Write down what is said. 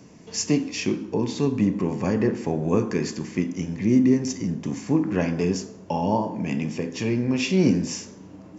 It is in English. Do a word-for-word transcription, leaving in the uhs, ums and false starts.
Sticks should also be provided for workers to feed ingredients into food grinders or manufacturing machines